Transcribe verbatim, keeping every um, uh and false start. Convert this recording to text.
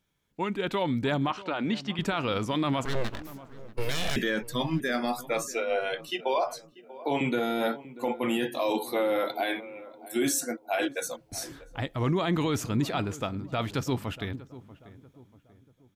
Und der Tom, der macht da nicht die Gitarre, sondern was... Der Tom, der macht das äh, Keyboard und äh, komponiert auch äh, einen größeren Teil des Songs. Aber nur einen größeren, nicht alles dann. Darf ich das so verstehen?